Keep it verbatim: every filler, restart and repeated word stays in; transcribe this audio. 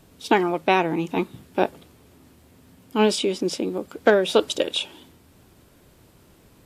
It's not going to look bad or anything, but I'm just using single or slip stitch.